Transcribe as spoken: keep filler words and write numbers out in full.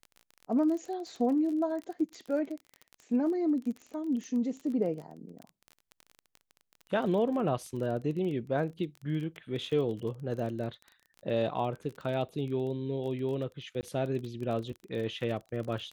Ama mesela son yıllarda hiç böyle sinemaya mı gitsem düşüncesi bile gelmiyor. Ya normal aslında ya dediğim gibi belki büyüdük ve şey oldu ne derler e, artık hayatın yoğunluğu o yoğun akış vesaire de bizi birazcık e, şey yapmaya başladı.